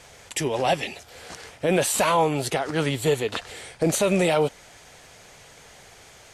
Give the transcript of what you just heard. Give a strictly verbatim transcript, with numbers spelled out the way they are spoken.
to eleven. And the sounds got really vivid. And suddenly I was